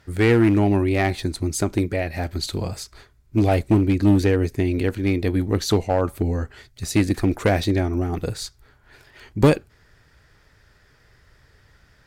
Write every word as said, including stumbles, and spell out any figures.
very normal reactions when something bad happens to us. Like when we lose everything, everything that we worked so hard for just seems to come crashing down around us. But